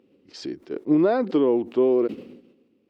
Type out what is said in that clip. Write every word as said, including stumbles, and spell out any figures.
Un altro autore